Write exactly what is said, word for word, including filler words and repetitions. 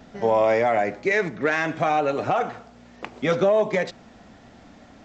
Boy, all right, give Grandpa a little hug. You go get...